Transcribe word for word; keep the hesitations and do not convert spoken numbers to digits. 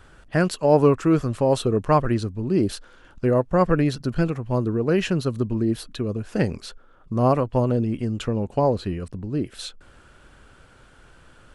Hence, although truth and falsehood are properties of beliefs, they are properties dependent upon the relations of the beliefs to other things, not upon any internal quality of the beliefs.